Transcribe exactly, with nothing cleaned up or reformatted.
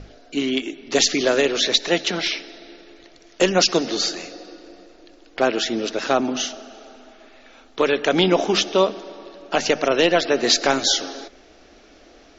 y desfiladeros estrechos, Él nos conduce, claro, si nos dejamos, por el camino justo hacia praderas de descanso,